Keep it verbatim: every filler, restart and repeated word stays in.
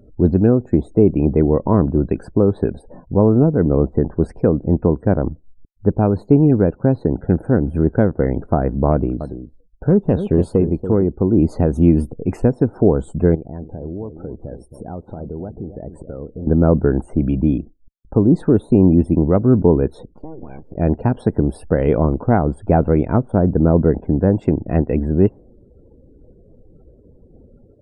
with the military stating they were armed with explosives, while another militant was killed in Tulkarm. The Palestinian Red Crescent confirms recovering five bodies. Protesters say Victoria Police has used excessive force during anti-war protests outside a weapons expo in the Melbourne C B D. Police were seen using rubber bullets and capsicum spray on crowds gathering outside the Melbourne Convention and Exhibition.